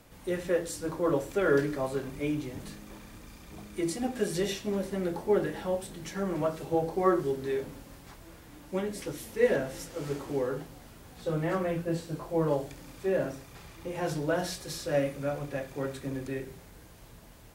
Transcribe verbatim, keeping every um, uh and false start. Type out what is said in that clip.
if it's the chordal third, he calls it an agent, it's in a position within the chord that helps determine what the whole chord will do. When it's the fifth of the chord, so now make this the chordal fifth, it has less to say about what that chord's going to do.